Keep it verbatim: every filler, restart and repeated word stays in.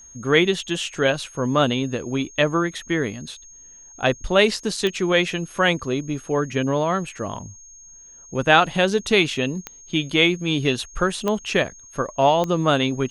greatest distress for money that we ever experienced, I placed the situation frankly before General Armstrong. Without hesitation, he gave me his personal check for all the money which